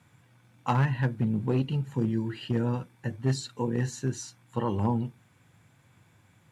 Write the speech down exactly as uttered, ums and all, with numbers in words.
I have been waiting for you here at this oasis for a long